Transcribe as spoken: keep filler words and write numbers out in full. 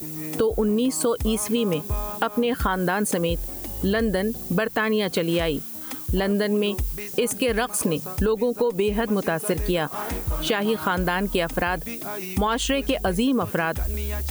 तो उन्नीस सौ ईस्वी में अपने ख़ानदान समेत लंदन बरतानिया चली आई। लंदन में इसके रक़्स ने लोगों को बेहद मुतासिर किया। शाही ख़ानदान के अफराद, मुआशरे के अजीम अफराद